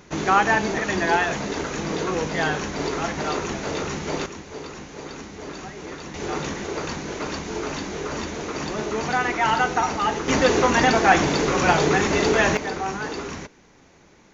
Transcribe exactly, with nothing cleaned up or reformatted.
Guard अभी तक नहीं लगाया, वो हो गया कार खराब। जोबरा ने क्या आदत था, आज की तो इसको मैंने बताई, जोबरा मैंने इसको ऐसे करवाना है।